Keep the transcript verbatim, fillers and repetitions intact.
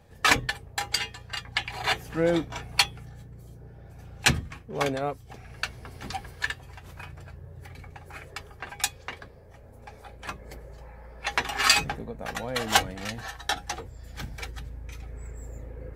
through, line it up. Still got that wire in the way, eh?